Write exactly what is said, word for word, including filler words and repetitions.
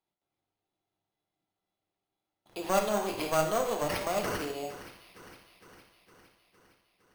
Ивановы Ивановы, восьмая серия.